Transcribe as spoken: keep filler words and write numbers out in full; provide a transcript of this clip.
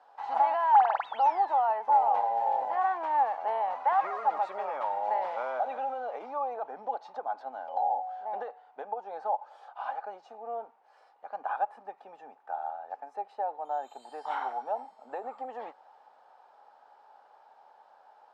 제가 너무 좋아해서 어... 그 사랑을 네, 빼앗았던 것 같아요. 욕심이네요. 네. 네. 아니 그러면 에이오에이가 멤버가 진짜 많잖아요. 네. 근데 멤버 중에서 아 약간 이 친구는 약간 나 같은 느낌이 좀 있다. 약간 섹시하거나 이렇게 무대 서는 거 보면 내 느낌이 좀 있다.